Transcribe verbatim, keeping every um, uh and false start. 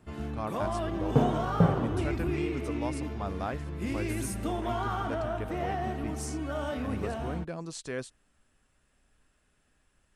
God has been low. He threatened me with the loss of my life if I didn't let him get away with peace. When he was going down the stairs,